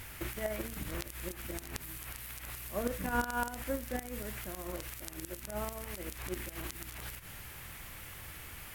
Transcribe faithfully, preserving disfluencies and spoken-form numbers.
They melted down. All the coppers, they were tossed, and the frolic began.